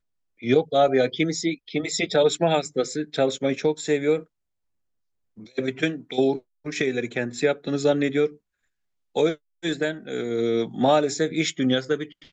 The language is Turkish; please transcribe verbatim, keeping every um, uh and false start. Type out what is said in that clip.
Yok abi ya, kimisi kimisi çalışma hastası, çalışmayı çok seviyor ve bütün doğru şeyleri kendisi yaptığını zannediyor. O yüzden e, maalesef iş dünyasında bir